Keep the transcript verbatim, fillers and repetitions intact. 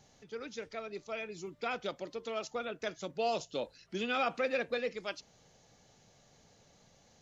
lui cercava di fare il risultato e ha portato la squadra al terzo posto. Bisognava prendere quelle che facevano